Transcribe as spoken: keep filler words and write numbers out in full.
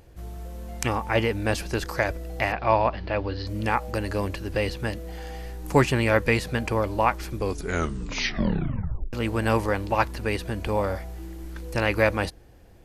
No, I didn't mess with this crap at all, and I was not going to go into the basement. Fortunately, our basement door locked from both ends. I went over and locked the basement door. Then I grabbed my